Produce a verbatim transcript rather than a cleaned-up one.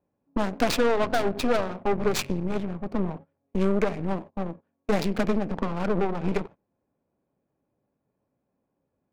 まあ、多少若いうちは大風呂敷に命じることもいうぐらいの野心家的なところがある方がいいとか